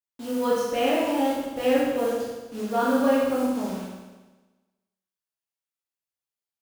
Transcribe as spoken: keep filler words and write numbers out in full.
You walk barehead, barefoot, you run away from home.